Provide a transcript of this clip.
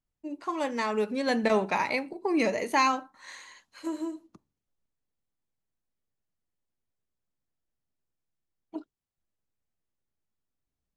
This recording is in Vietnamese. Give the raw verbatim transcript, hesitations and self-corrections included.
Không lần nào được như lần đầu cả, em cũng không hiểu tại sao.